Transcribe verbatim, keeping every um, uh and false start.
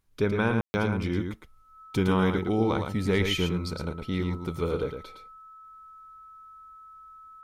Demanganjuk denied all accusations and appealed the verdict.